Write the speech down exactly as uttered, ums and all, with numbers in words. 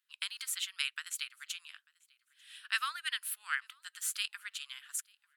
any decision made by the state of Virginia. I've only been informed that the state of Virginia has